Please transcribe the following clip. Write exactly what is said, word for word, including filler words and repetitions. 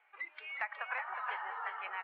Tak to predstavte dnes na deň.